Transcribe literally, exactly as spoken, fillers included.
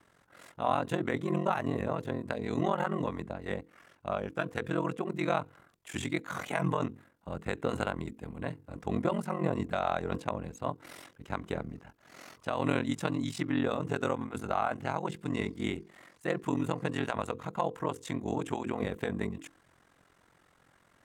아, 저희 매기는 거 아니에요. 저희 다 응원하는 겁니다. 예. 아, 일단 대표적으로 쫑디가 주식에 크게 한번 어, 됐던 사람이기 때문에 동병상련이다 이런 차원에서 이렇게 함께합니다. 자, 오늘 이천이십일 년 되돌아보면서 나한테 하고 싶은 얘기 셀프 음성 편지를 담아서 카카오 플러스 친구 조우종의 에프엠 댕진